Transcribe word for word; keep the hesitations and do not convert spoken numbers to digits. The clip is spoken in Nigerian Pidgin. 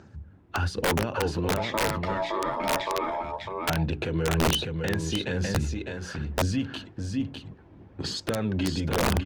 as Oga of and the Cameroon N C N C Zeke Zeke stand gidiga.